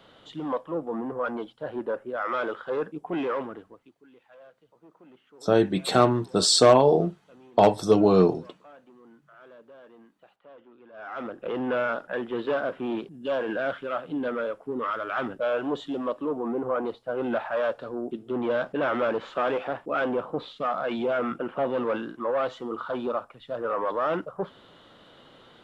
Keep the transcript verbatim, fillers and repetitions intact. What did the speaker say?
المسلم مطلوب منه أن يجتهد في أعمال الخير في كل عمره وفي كل حياته وفي كل الشغل. They become the soul of the world. إن الجزاء في الدار الآخرة إنما يكون على العمل. المسلم مطلوب منه أن يستغل حياته في الدنيا بالأعمال الصالحة، وأن يخص أيام الفضل والمواسم الخيرة كشهر رمضان